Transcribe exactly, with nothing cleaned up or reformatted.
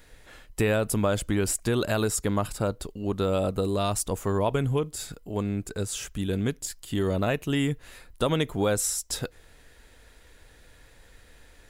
der zum Beispiel Still Alice gemacht hat oder The Last of Robin Hood. Und es spielen mit Keira Knightley, Dominic West,